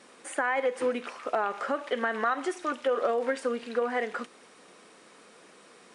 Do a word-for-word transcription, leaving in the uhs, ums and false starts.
Side, it's already uh, cooked, and my mom just flipped it over so we can go ahead and cook